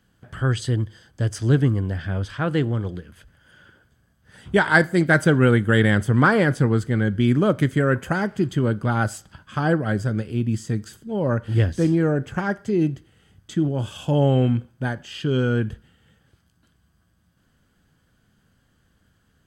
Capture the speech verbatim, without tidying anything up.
person that's living in the house how they want to live. Yeah, I think that's a really great answer. My answer was going to be, look, if you're attracted to a glass high-rise on the eighty-sixth floor, yes. then you're attracted to a home that should